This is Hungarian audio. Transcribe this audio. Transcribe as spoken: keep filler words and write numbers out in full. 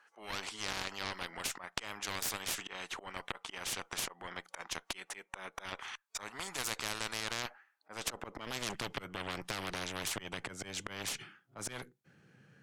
Hall hiánya, meg most már Cam Johnson is ugye egy hónapra kiesett, és abból még talán csak két hét telt el. Szóval, hogy mindezek ellenére ez a csapat már megint top ötben van támadásban és védekezésben, és azért